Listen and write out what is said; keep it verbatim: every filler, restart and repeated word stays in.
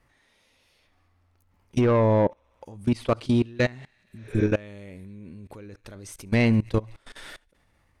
Io ho visto Achille in quelle- in quel travestimento,